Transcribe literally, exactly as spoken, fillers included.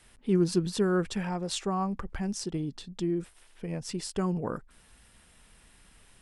He was observed to have a strong propensity to do fancy stonework.